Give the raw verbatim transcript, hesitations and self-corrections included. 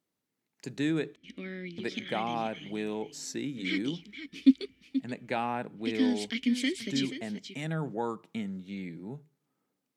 To do it that God will see you and that God will do an inner work in you